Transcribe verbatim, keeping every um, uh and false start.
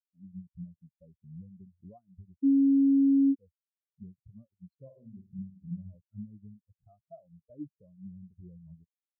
Using the promotion space in London, right in British. Was promoted in Scotland, was promoted in Wales, and they won a cartel based on the N W A model.